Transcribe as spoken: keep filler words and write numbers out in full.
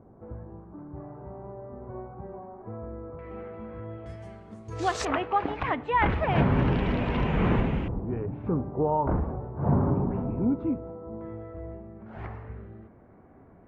我想为光阴讨价去。愿圣光平静。